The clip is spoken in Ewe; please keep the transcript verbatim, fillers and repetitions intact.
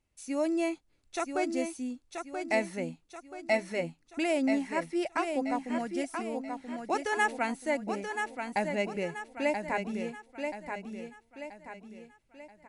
siwo nye tsɔkpe dzesi eve eve kple enyi hafi aƒo kaƒomɔ dzesiwo. Wodona francais gbe, eve gbe kple kabie kple kabie kple kabie.